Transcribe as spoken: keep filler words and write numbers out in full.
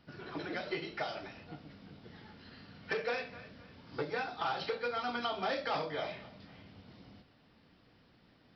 हमने कहा यही कारण है। फिर कहे भैया आजकल का गाना में ना मैं का हो गया है,